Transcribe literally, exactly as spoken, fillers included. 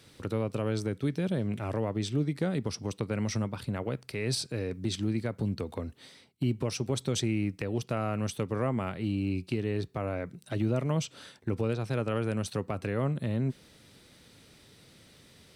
sobre todo a través de Twitter, en arroba bislúdica, y por supuesto tenemos una página web que es eh, bislúdica punto com. Y por supuesto, si te gusta nuestro programa y quieres para ayudarnos, lo puedes hacer a través de nuestro Patreon en